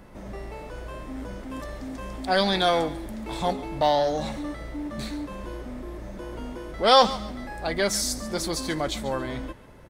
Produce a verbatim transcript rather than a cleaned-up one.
I only know hump ball. Well, I guess this was too much for me.